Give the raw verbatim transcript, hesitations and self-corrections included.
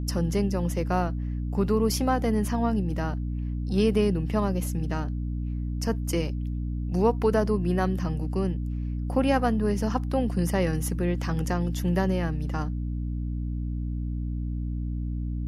전쟁 정세가 고도로 심화되는 상황입니다. 이에 대해 논평하겠습니다. 첫째, 무엇보다도 미남 당국은 코리아 반도에서 합동 군사 연습을 당장 중단해야 합니다.